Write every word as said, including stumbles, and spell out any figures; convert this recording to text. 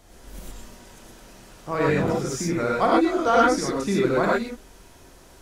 Oh yeah, you wanted to see that. Why do you even die on T? Like, why do you...